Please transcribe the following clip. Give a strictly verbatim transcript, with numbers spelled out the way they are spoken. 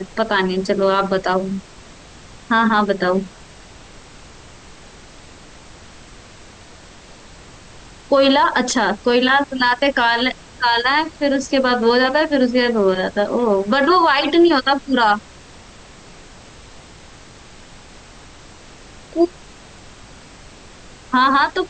पता नहीं, चलो आप बताओ। हाँ हाँ बताओ। कोयला, अच्छा कोयला लाते काला, काला है, फिर उसके बाद वो हो जाता है, फिर उसके बाद वो हो जाता है, ओह बट वो वाइट नहीं होता पूरा। पू- हाँ हाँ तो